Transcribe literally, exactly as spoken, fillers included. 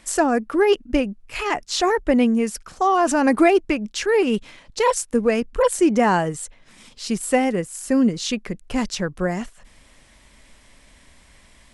saw a great big cat sharpening his claws on a great big tree, just the way Pussy does," she said as soon as she could catch her breath.